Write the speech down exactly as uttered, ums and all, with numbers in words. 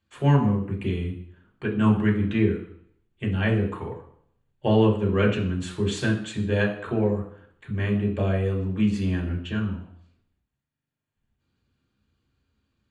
form a brigade, but no brigadier in either corps. All of the regiments were sent to that corps commanded by a Louisiana general.